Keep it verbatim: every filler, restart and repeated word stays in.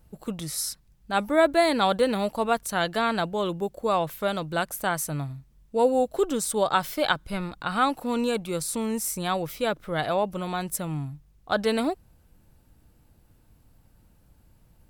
Kudus. Na bere bɛn na ɔde ne ho kɔbata Ghana bɔɔl boku a ɔfrɛ no Black Stars no. Wɔwɔ Kudus wɔ afe apem ahankron ne aduɔson nsia wɔ Fiapra ɛwɔ Bonomantam mu. Ɔde ne ho